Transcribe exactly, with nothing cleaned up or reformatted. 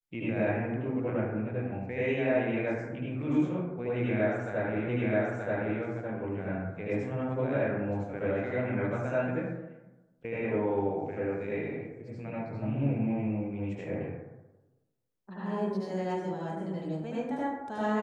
y traen un truco con alguna termoferia, llegas, incluso puede llegar hasta arriba, llegar hasta arriba, hasta el volcán. Es una cosa hermosa, pero hay que caminar bastante, pero, pero te, es una cosa muy, muy, muy, muy chévere. Ay, muchas gracias, voy a tenerlo en cuenta para